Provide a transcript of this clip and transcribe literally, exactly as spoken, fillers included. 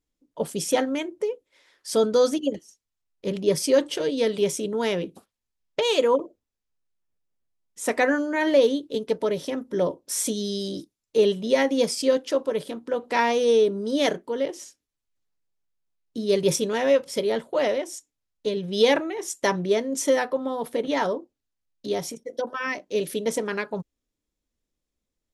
oficialmente son dos días, el dieciocho y el diecinueve, pero sacaron una ley en que, por ejemplo, si el día dieciocho, por ejemplo, cae miércoles y el diecinueve sería el jueves, el viernes también se da como feriado y así se toma el fin de semana completo.